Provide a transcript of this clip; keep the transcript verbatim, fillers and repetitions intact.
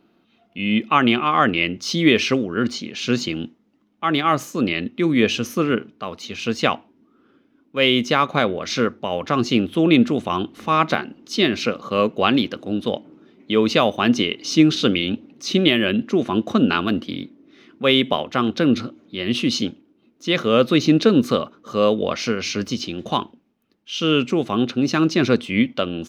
于二零二二年七月十五日起施行，二零二四年六月十四日到期失效。为加快我市保障性租赁住房发展、建设和管理的工作，有效缓解新市民、青年人住房困难问题，为保障政策延续性，结合最新政策和我市实际情况，市住房城乡建设局等